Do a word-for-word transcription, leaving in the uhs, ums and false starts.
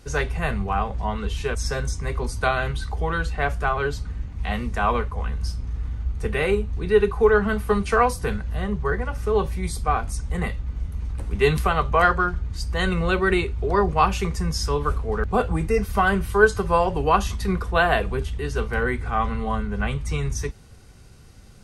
as I can while on the ship. Cents, nickels, dimes, quarters, half dollars, and dollar coins. Today, we did a quarter hunt from Charleston, and we're gonna fill a few spots in it. We didn't find a Barber, Standing Liberty, or Washington silver quarter, but we did find, first of all, the Washington clad, which is a very common one, the nineteen sixty.